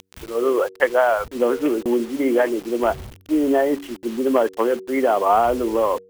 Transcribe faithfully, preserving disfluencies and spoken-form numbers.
ကျွန်တော်တို့အထက်ကပြည်တော်စုဝန်ကြီးတွေကနေပြီးတော့မှဒီနိုင်စီပြီးတော့မှဆောင်ရွက်ပေးတာပါလို့တော့